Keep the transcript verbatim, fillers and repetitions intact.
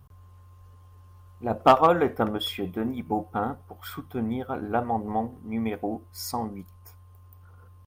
La parole est à Monsieur Denis Baupin, pour soutenir l'amendement numéro cent huit.